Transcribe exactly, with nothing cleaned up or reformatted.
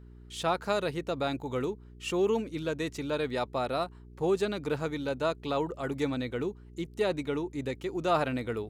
ಶಾಖಾರಹಿತ ಬ್ಯಾಂಕುಗಳು, ಶೋರೂಂ ಇಲ್ಲದೆ ಚಿಲ್ಲರೆ ವ್ಯಾಪಾರ, ಭೋಜನ ಗೃಹವಿಲ್ಲದ ಕ್ಲೌಡ್ ಅಡುಗೆಮನೆಗಳು ಇತ್ಯಾದಿಗಳು ಇದಕ್ಕೆ ಉದಾಹರಣೆಗಳು.